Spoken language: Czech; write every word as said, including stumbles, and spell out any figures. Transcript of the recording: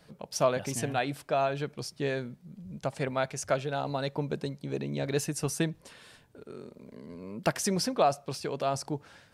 A psal, jaký jsem naivka, že prostě ta firma jak je zkažená, má nekompetentní vedení a kde si co si. Tak si musím klást prostě otázku,